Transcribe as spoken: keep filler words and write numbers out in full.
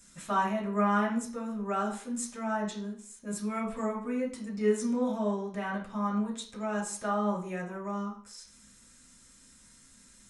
If I had rhymes both rough and stridulous, as were appropriate to the dismal hole down upon which thrust all the other rocks.